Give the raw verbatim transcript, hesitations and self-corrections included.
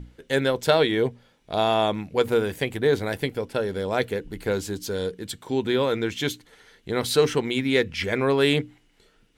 and they'll tell you um, whether they think it is, and I think they'll tell you they like it because it's a it's a cool deal. And there's just, you know, social media generally